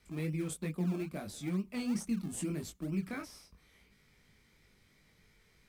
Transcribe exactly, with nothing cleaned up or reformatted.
medios de comunicación e instituciones públicas.